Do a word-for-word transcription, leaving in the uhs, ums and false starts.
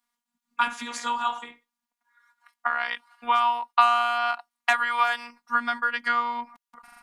I feel so healthy. Alright, well, uh, everyone, remember to go